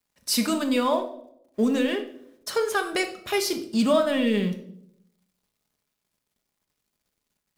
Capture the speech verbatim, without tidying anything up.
지금은요, 오늘 천삼백팔십일 원을